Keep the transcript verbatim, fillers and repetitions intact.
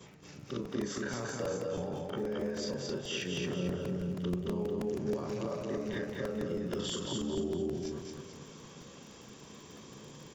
to discuss the progress of the children, to know what they can learn in the school.